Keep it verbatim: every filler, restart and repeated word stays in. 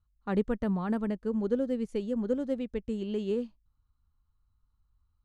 அடிபட்ட மாணவனுக்கு முதலுதவி செய்ய முதலுதவி பெட்டி இல்லையே